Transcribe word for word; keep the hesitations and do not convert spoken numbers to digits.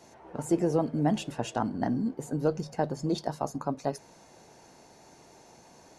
Was Sie gesunden Menschenverstand nennen, ist in Wirklichkeit das Nichterfassen komplexer